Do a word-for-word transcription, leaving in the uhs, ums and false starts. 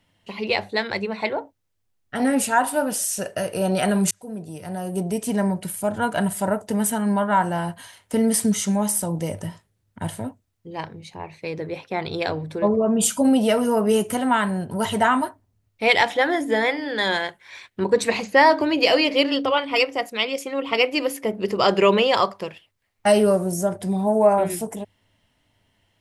تحكي لي افلام قديمه حلوه. انا مش عارفه، بس يعني انا مش كوميدي. انا جدتي لما بتتفرج، انا اتفرجت مثلا مره على فيلم اسمه الشموع السوداء ده، عارفه؟ لا مش عارفه إيه ده، بيحكي عن ايه او بطوله هو مين؟ مش كوميدي قوي، هو بيتكلم عن واحد اعمى. هي الافلام الزمان آه، ما كنتش بحسها كوميدي قوي، غير طبعا الحاجات بتاعت اسماعيل ياسين والحاجات دي، بس كانت بتبقى دراميه اكتر. ايوه بالظبط، ما هو امم. فكره.